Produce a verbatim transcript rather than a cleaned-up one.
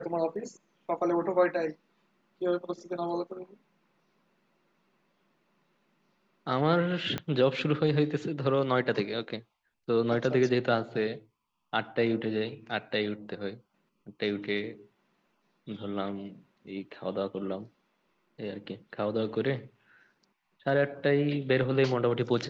তোমার অফিস? সকালে ওঠো কয়টায়? কিভাবে প্রস্তুতি নাও বলো তো দেখি। আমার জব শুরু হয়ে হইতেছে ধরো নয়টা থেকে। ওকে, তো নয়টা আচ্ছা থেকে আচ্ছা। যেহেতু আছে, আটটায় উঠে যাই। আটটায় উঠতে হয়। আটটায় উঠে ধরলাম এই খাওয়া দাওয়া করলাম, এই আর কি। খাওয়া দাওয়া করে সাড়ে আটটায় বের হলে মোটামুটি পৌঁছে